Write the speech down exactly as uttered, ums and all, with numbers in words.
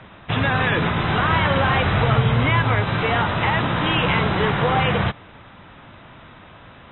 Schnell! My life will never feel empty and devoid